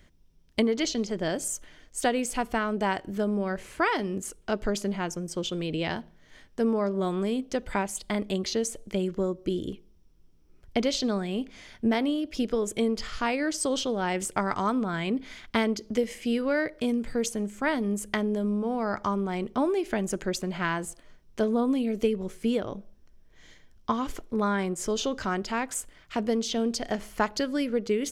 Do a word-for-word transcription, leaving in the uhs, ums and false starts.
In addition to this, studies have found that the more friends a person has on social media, the more lonely, depressed, and anxious they will be. Additionally, many people's entire social lives are online, and the fewer in-person friends and the more online-only friends a person has, the lonelier they will feel. Offline social contacts have been shown to effectively reduce